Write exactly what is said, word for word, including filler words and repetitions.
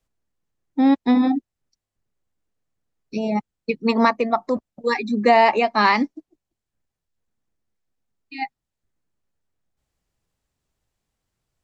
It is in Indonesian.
Mm-mm. Iya, nikmatin waktu berdua juga ya kan? Iya.